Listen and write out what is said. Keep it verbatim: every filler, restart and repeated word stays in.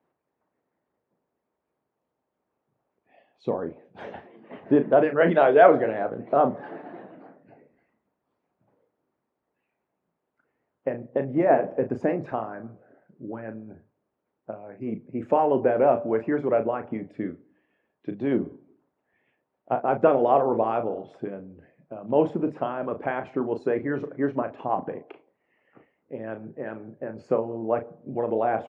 Sorry. I didn't recognize that was going to happen. Um, and, and yet, at the same time, when uh, he, he followed that up with, here's what I'd like you to, to do. I, I've done a lot of revivals, and uh, most of the time a pastor will say, here's, here's my topic. And, and, and so, like one of the last